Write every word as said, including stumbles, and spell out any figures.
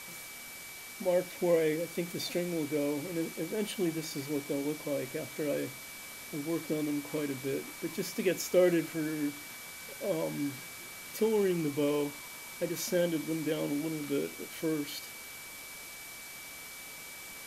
marked where I, I think the string will go, and eventually this is what they'll look like after I, I worked on them quite a bit. But just to get started for um, tillering the bow, I just sanded them down a little bit at first.